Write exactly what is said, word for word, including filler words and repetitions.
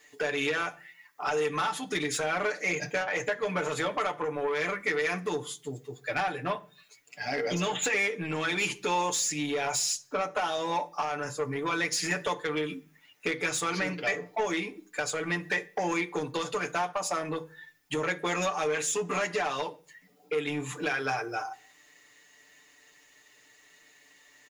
gustaría además utilizar esta, esta conversación para promover que vean tus, tus, tus canales, ¿no? Ah, y no sé, no he visto si has tratado a nuestro amigo Alexis de Tocqueville, que casualmente sí, claro. hoy, casualmente hoy, con todo esto que estaba pasando, yo recuerdo haber subrayado el, la, la, la